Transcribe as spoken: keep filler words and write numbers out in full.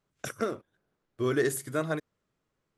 Böyle eskiden hani